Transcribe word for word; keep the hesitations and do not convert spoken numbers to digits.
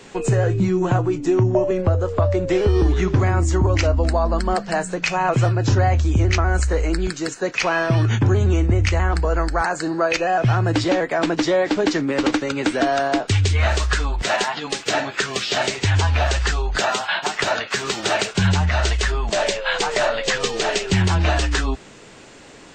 I'll tell you how we do what we motherfucking do. You ground zero level while I'm up past the clouds. I'm a track-eating monster and you just a clown. Bringing it down but I'm rising right up. I'm a jerk, I'm a jerk, put your middle fingers up. Yeah, I'm a cool guy, doing, doing cool shit. I got a cool car, I call it cool wave. I call it cool wave, I call it cool wave. I got a cool